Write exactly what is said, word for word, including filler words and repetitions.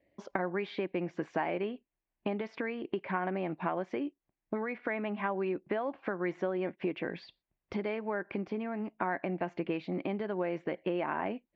are reshaping society, industry, economy, and policy, and reframing how we build for resilient futures. Today, we're continuing our investigation into the ways that A I